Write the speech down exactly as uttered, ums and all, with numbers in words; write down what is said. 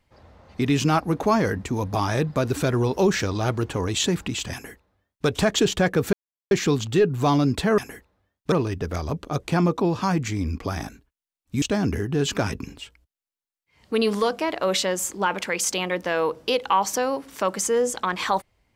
It is not required to abide by the federal OSHA laboratory safety standard, but Texas Tech officials did voluntarily develop a chemical hygiene plan, use standard as guidance. When you look at OSHA's laboratory standard, though, it also focuses on health